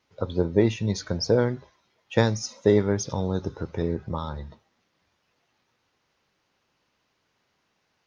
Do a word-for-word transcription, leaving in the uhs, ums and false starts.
Observation is concerned, chance favors only the prepared mind.